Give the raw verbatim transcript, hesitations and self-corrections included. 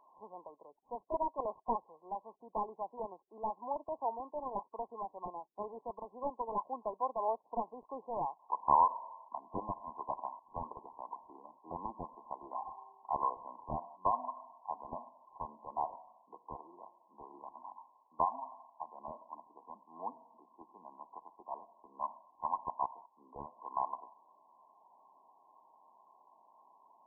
sesenta y tres. Se espera que los casos, las hospitalizaciones y las muertes aumenten en las próximas semanas. El vicepresidente de la Junta y portavoz, Francisco Igea. Por favor, manténganse en su casa siempre que sea posible. Limiten su salida a lo esencial. Vamos a tener centenares de pérdidas de vidas humanas. Vamos a tener una situación muy difícil en nuestros hospitales si no somos capaces de tomarnos